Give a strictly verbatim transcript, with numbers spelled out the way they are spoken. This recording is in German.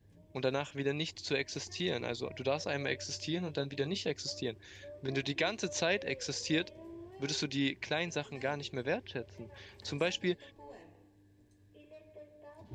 und danach wieder nicht zu existieren. Also du darfst einmal existieren und dann wieder nicht existieren. Wenn du die ganze Zeit existiert, würdest du die kleinen Sachen gar nicht mehr wertschätzen. Zum Beispiel,